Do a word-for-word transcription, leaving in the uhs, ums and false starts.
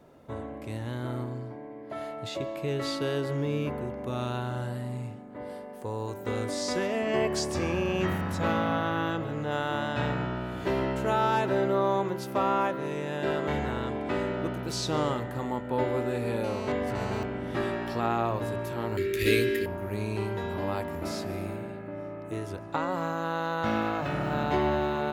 Again, and she kisses me goodbye for the sixteenth time, and I'm driving home. It's five a m and I'm look at the sun come up over the hills, and the clouds are turning pink and green, and all I can see is I.